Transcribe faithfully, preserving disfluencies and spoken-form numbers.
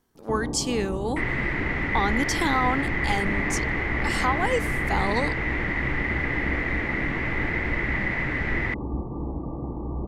or two on the town, and how I felt